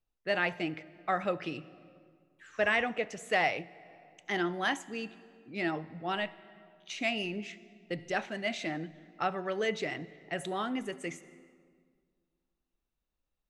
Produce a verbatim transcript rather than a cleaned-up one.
that I think are hokey, but I don't get to say. And unless we, you know, want to change the definition of a religion, as long as it's a